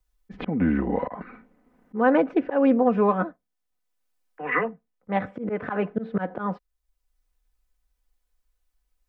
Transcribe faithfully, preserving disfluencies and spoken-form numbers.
Question du jour. Mohamed Sifaoui, bonjour. Bonjour. Merci d'être avec nous ce matin.